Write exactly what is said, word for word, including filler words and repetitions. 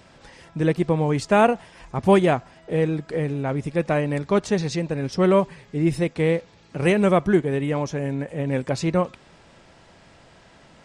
del equipo Movistar, apoya el, el, la bicicleta en el coche, se sienta en el suelo y dice que rien ne va plus, que diríamos en, en el casino.